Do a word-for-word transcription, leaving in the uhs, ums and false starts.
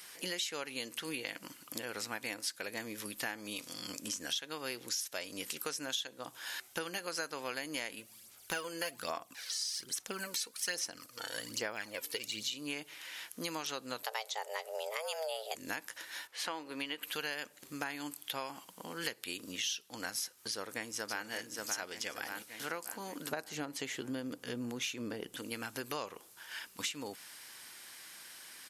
Ile się orientuję, rozmawiając z kolegami wójtami i z naszego województwa, i nie tylko z naszego, pełnego zadowolenia i pełnego, z, z pełnym sukcesem działania w tej dziedzinie nie może odnotować żadna gmina. Niemniej jednak są gminy, które mają to lepiej niż u nas zorganizowane całe działanie. W roku dwa tysiące siódmym musimy, tu nie ma wyboru, musimy